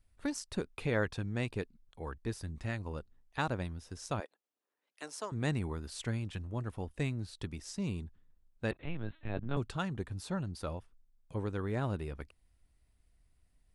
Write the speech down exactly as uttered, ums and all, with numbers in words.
Chris took care to make it, or disentangle it, out of Amos's sight, and so many were the strange and wonderful things to be seen that Amos had no time to concern himself over the reality of it.